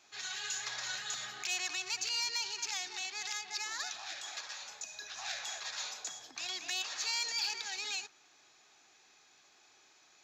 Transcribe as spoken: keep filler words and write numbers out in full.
तेरे बिन जिया नहीं जाए मेरे राजा, दिल बेचैन है डोली ले